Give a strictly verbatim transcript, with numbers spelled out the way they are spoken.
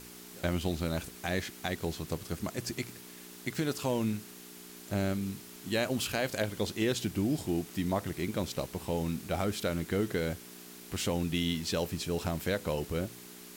Amazon zijn echt eikels wat dat betreft. Maar het, ik, ik vind het gewoon... Um, jij omschrijft eigenlijk als eerste doelgroep die makkelijk in kan stappen. Gewoon de huistuin- en keukenpersoon die zelf iets wil gaan verkopen.